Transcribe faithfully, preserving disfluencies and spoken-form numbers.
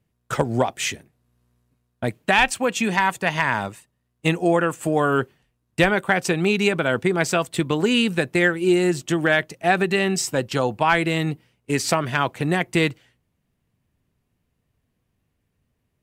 corruption. Like, that's what you have to have in order for Democrats and media, but I repeat myself, to believe that there is direct evidence that Joe Biden is somehow connected